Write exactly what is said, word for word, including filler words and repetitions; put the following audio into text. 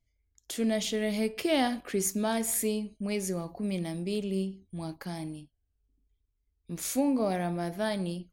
Tunasherehekea Krismasi mwezi wa kumi na mbili mwakani. Mfungo wa Ramadhani